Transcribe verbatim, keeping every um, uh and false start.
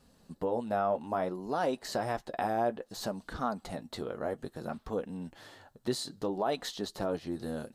Now my likes, I have to add some content to it, right? Because I'm putting this, the likes just tells you the